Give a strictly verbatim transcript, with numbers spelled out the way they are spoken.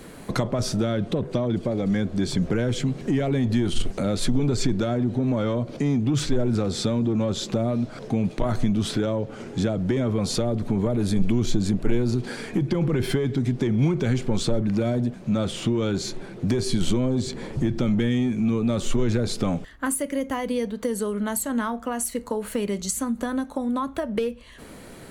A capacidade total de pagamento desse empréstimo e, além disso, a segunda cidade com maior industrialização do nosso estado, com um parque industrial já bem avançado, com várias indústrias e empresas, e tem um prefeito que tem muita responsabilidade nas suas decisões e também no, na sua gestão. A Secretaria do Tesouro Nacional classificou Feira de Santana com nota B,